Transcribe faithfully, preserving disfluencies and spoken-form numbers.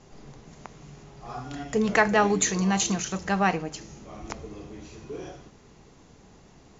ты никогда лучше не начнешь разговаривать